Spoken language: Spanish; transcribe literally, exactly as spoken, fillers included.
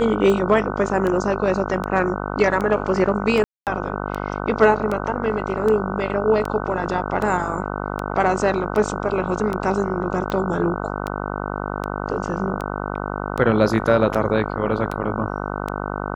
Y yo dije, bueno, pues al menos salgo de eso temprano. Y ahora me lo pusieron bien tarde. Y para rematar me metieron en un mero hueco por allá para, para hacerlo, pues súper lejos de mi casa, en un lugar todo maluco. Entonces no. Pero en la cita de la tarde, ¿de qué horas a qué horas va?